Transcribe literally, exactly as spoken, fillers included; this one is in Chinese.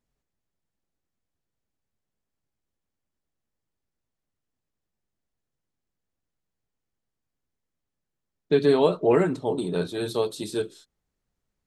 对对，我我认同你的，就是说，其实